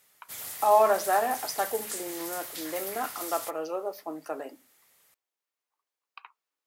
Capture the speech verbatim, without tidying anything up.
A hores d'ara està complint una condemna en la presó de Fontcalent.